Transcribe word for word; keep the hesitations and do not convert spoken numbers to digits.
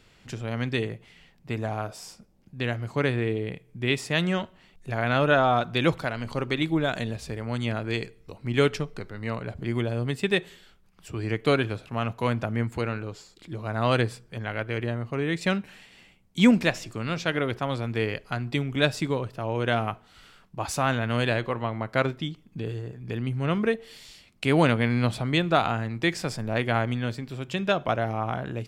Muchos obviamente de las, de las mejores de, de ese año. La ganadora del Oscar a Mejor Película en la ceremonia de dos mil ocho, que premió las películas de dos mil siete. Sus directores, los hermanos Coen, también fueron los, los ganadores en la categoría de Mejor Dirección. Y un clásico, ¿no? Ya creo que estamos ante, ante un clásico, esta obra basada en la novela de Cormac McCarthy de, del mismo nombre, que bueno, que nos ambienta en Texas en la década de mil novecientos ochenta para la,